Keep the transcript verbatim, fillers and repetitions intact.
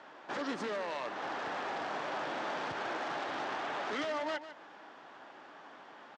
Posición. Leo Messi.